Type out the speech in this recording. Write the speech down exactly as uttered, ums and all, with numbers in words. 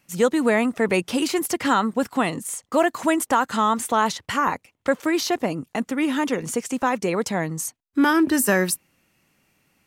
you'll be wearing for vacations to come with Quince. Go to quince.com slash pack for free shipping and three sixty-five day returns. Mom deserves